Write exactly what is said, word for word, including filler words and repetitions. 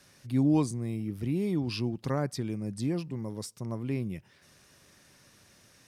религиозные евреи уже утратили надежду на восстановление.